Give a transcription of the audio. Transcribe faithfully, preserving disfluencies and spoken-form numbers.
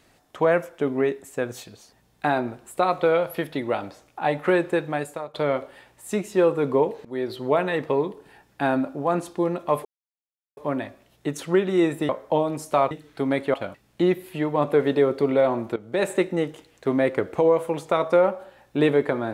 twelve degrees Celsius. And starter fifty grams. I created my starter six years ago with one apple and one spoon of honey. It's really easy your own starter to make your starter. If you want a video to learn the best technique to make a powerful starter, leave a comment.